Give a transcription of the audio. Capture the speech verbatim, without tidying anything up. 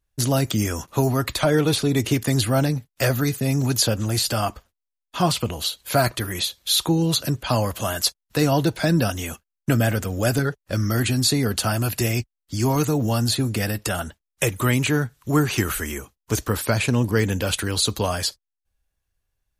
like you, who work tirelessly to keep things running, everything would suddenly stop. Hospitals, factories, schools, and power plants, they all depend on you. No matter the weather, emergency, or time of day, you're the ones who get it done. At Grainger, we're here for you with professional-grade industrial supplies.